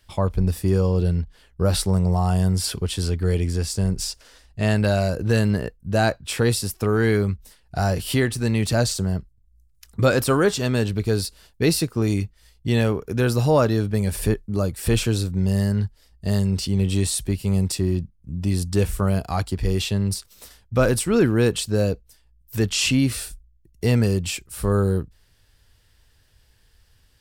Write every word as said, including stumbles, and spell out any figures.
harp in the field and wrestling lions, which is a great existence. And uh, then that traces through uh, here to the New Testament. But it's a rich image because basically, you know, there's the whole idea of being a fi- like fishers of men, and, you know, just speaking into these different occupations. But it's really rich that the chief image for